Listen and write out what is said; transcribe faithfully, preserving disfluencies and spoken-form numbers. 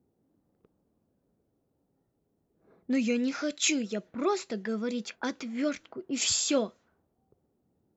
Но я не хочу, я просто говорить отвертку и все.